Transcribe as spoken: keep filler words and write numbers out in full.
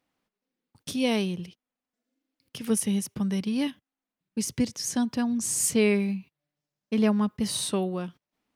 O que é ele? O que você responderia? O Espírito Santo é um ser, ele é uma pessoa.